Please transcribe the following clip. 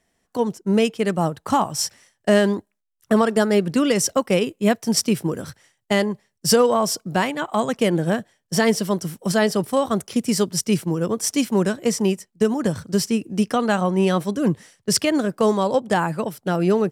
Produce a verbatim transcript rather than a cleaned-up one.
komt make it about cause. Um, en wat ik daarmee bedoel is, oké, okay, je hebt een stiefmoeder. En zoals bijna alle kinderen zijn ze, van te, zijn ze op voorhand kritisch op de stiefmoeder. Want de stiefmoeder is niet de moeder. Dus die, die kan daar al niet aan voldoen. Dus kinderen komen al opdagen, of het nou jonge